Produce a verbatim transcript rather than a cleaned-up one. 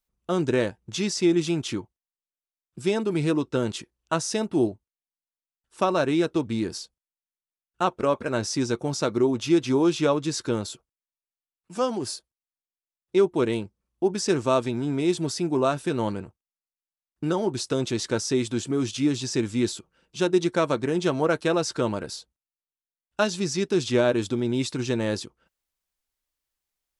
André, disse ele gentil. Vendo-me relutante, acentuou. Falarei a Tobias. A própria Narcisa consagrou o dia de hoje ao descanso. Vamos! Eu, porém, observava em mim mesmo singular fenômeno. Não obstante a escassez dos meus dias de serviço, já dedicava grande amor àquelas câmaras. As visitas diárias do ministro Genésio,